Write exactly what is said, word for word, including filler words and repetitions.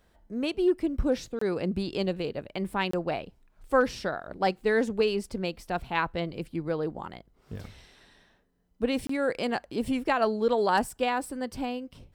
maybe you can push through and be innovative and find a way. For sure. Like, there's ways to make stuff happen if you really want it. Yeah. But if you're in a, if you've got a little less gas in the tank,